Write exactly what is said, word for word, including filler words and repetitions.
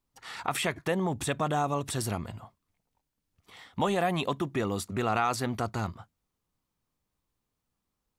Avšak ten mu přepadával přes rameno. Moje ranní otupělost byla rázem ta tam.